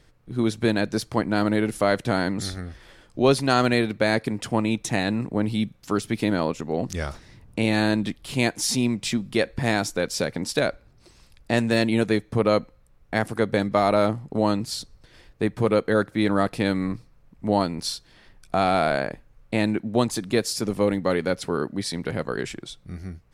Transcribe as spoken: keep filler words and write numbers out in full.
who has been at this point nominated five times, mm-hmm. was nominated back in twenty ten when he first became eligible. Yeah. And can't seem to get past that second step. And then, you know, they've put up Afrika Bambaataa once. They put up Eric B. and Rakim once. Uh, and once it gets to the voting body, that's where we seem to have our issues. Mm-hmm.